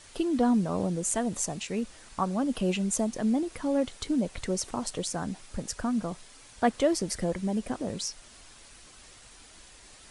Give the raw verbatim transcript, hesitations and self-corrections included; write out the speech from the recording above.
King Domno in the seventh century on one occasion sent a many-colored tunic to his foster son, Prince Congal, like Joseph's coat of many colors.